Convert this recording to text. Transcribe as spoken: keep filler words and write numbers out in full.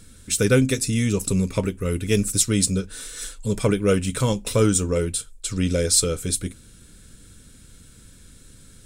which they don't get to use often on the public road. Again, for this reason that on the public road you can't close a road to relay a surface. Because